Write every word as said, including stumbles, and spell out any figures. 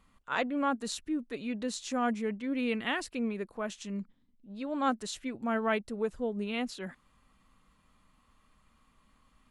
I do not dispute that you discharge your duty in asking me the question. You will not dispute my right to withhold the answer.